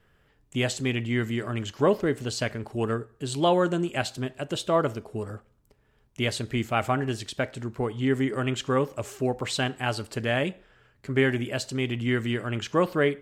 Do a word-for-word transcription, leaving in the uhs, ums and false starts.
The estimated year-over-year earnings growth rate for the second quarter is lower than the estimate at the start of the quarter. The S and P five hundred is expected to report year-over-year earnings growth of four percent as of today, compared to the estimated year-over-year earnings growth rate